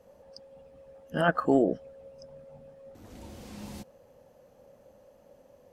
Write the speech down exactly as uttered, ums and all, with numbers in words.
Ah, cool.